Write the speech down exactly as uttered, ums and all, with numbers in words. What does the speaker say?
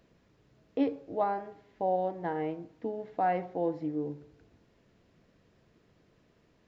eight one four nine two five four zero